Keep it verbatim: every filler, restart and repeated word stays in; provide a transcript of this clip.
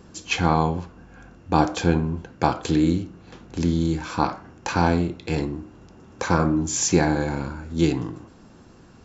Charles Burton Buckley, Lee Hak Tai and Tham Sien Yen